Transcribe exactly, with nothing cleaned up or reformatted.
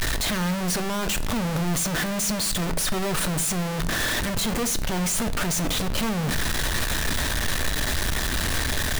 town was a large pond where some handsome storks were often seen, and to this place they presently came.